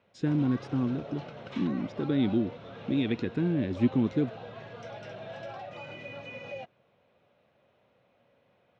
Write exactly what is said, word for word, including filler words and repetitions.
Sam dans la petite enveloppe, là. Hum, c'était bien beau. Mais avec le temps, ce vieux compte-là